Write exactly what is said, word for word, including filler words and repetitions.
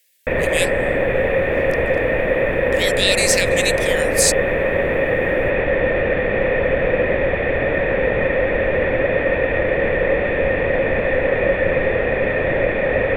Amen. But our bodies have many parts.